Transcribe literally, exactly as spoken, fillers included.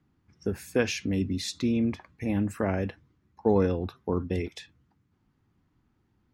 The fish may be steamed, pan-fried, broiled, or baked.